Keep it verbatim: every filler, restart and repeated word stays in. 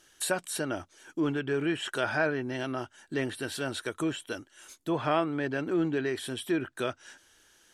satserna under de ryska härjningarna längs den svenska kusten, då han med en underlägsen styrka